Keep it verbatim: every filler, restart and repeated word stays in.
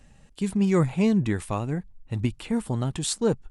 Give me your hand, dear father, and be careful not to slip.